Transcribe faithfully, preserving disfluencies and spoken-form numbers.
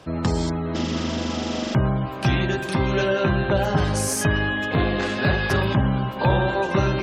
Puis de tout le passe, l'attend, on regarde.